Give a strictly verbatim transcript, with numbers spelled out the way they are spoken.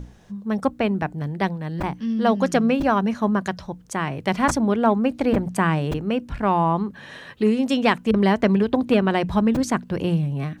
มันก็เป็นแบบนั้นดังนั้นแหละเราก็จะไม่ยอมให้เขามากระทบใจแต่ถ้าสมมุติเราไม่เตรียมใจไม่พร้อมหรือจริงๆอยากเตรียมแล้วแต่ไม่รู้ต้องเตรียมอะไรเพราะไม่รู้จักตัวเองอย่างเงี้ย